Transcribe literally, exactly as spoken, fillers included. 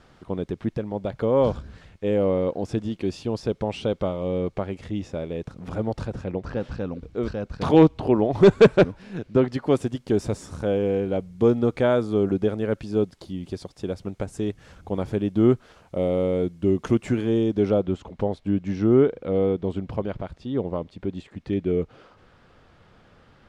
qu'on n'était plus tellement d'accord. Et euh, on s'est dit que si on s'épanchait par, euh, par écrit, ça allait être vraiment très très long. Très très long. Euh, très, très trop long. trop long. Donc du coup, on s'est dit que ça serait la bonne occasion, le dernier épisode qui, qui est sorti la semaine passée, qu'on a fait les deux, euh, de clôturer déjà de ce qu'on pense du, du jeu. Euh, dans une première partie, on va un petit peu discuter de...